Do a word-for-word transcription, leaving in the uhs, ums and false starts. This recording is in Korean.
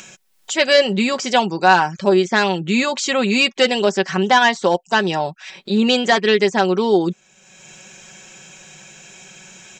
최근 뉴욕시 정부가 더 이상 뉴욕시로 유입되는 것을 감당할 수 없다며 이민자들을 대상으로